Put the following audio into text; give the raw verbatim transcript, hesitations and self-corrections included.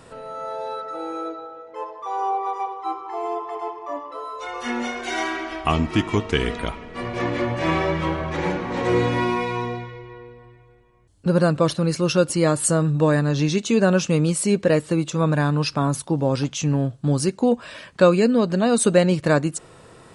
Antikoteka. Dobar dan, poštovani slušalci, ja sam Bojana Žižić i u današnjoj emisiji predstavit ću vam ranu špansku božićnu muziku kao jednu od najosobenijih tradicija